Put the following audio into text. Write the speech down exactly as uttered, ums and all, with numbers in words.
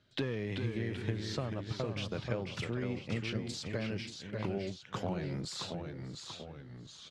Day he gave his son a pouch that held three ancient Spanish gold coins.